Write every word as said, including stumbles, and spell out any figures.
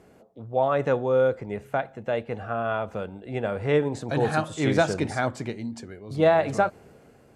why they work and the effect that they can have, and you know, hearing some court substitutions. He was asking how to get into it, wasn't he? Yeah, exactly.